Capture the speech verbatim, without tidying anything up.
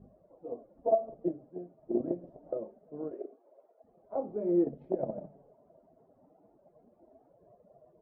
The fuck is this list of three? I'm sitting here chilling.